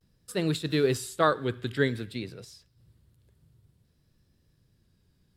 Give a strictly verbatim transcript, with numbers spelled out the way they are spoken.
First thing we should do is start with the dreams of Jesus.